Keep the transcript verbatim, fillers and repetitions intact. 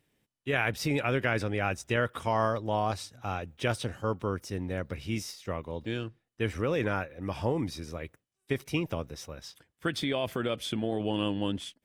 Yeah, I've seen other guys on the odds. Derek Carr lost. Uh, Justin Herbert's in there, but he's struggled. Yeah. There's really not. And Mahomes is like fifteenth on this list. Fritzy offered up some more one-on-one